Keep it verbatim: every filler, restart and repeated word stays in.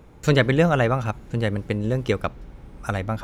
ส่วนใหญ่เป็นเรื่องอะไรบ้างครับส่วนใหญ่มันเป็นเรื่องเกี่ยวกับอะไรบ้างครับ